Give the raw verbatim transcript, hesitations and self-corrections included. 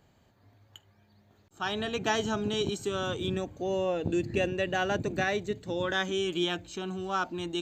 finally guys हमने इस इनो को दूध के अंदर डाला तो गाइज थोड़ा ही रिएक्शन हुआ, आपने